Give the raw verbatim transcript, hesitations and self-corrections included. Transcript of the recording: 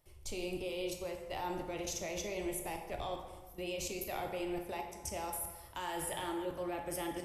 to engage with um, the British Treasury in respect of the issues that are being reflected to us as um, local representatives